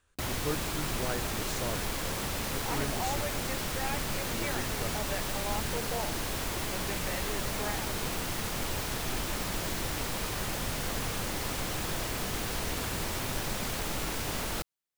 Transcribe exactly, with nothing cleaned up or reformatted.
Bertram's wife was sorry for him. I have always described the appearance of that colossal bulk as embedded in the ground.